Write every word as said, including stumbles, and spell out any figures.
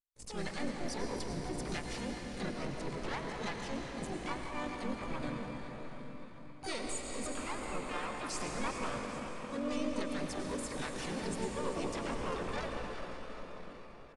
To an end user between this connection and a point to the direct connection is an Ethernet encoding. This is a card profile for Stinger Upload. The main difference with this connection is the ability to upload a credit.